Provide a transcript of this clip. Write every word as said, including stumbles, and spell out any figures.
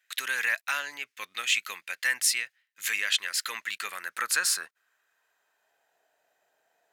które realnie podnosi kompetencje, wyjaśnia skomplikowane procesy